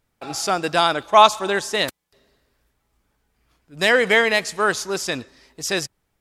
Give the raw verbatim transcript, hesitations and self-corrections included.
Son to die on the cross for their sin. The very, very next verse, listen, it says,